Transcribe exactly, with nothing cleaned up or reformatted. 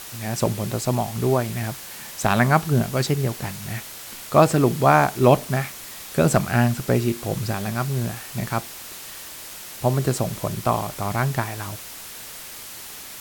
นะส่งผลต่อสมองด้วยนะครับสารระงับเหงื่อก็เช่นเดียวกันนะก็สรุปว่าลดนะเครื่องสำอางสเปรย์ฉีดผมสารระงับเหงื่อนะครับเพราะมันจะส่งผลต่อต่อร่างกายเรา